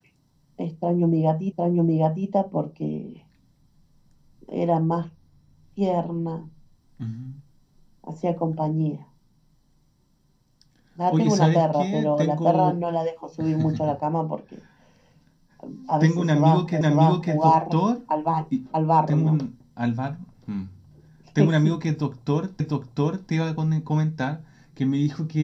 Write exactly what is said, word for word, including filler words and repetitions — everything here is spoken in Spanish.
Extraño mi gatita, extraño mi gatita porque era más tierna, Ujú. hacía compañía. Ah, Oye, tengo una ¿sabes perra, qué? pero la perra Tengo, no la dejo subir mucho a la cama porque a tengo un veces se amigo va, que es se va a amigo que es jugar doctor al, ba- y al tengo barrio. un Alvar. mm, Tengo un amigo que es doctor, es doctor, te iba a con- comentar, que me dijo que